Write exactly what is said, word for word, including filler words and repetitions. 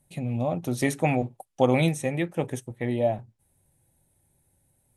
Que no, entonces como por un incendio creo que escogería